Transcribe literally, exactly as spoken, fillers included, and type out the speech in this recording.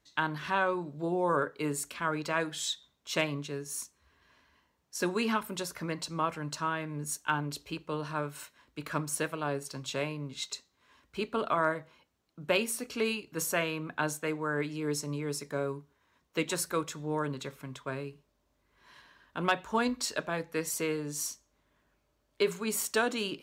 and how war is carried out changes. So we haven't just come into modern times and people have become civilized and changed. People are basically the same as they were years and years ago. They just go to war in a different way. And my point about this is, if we study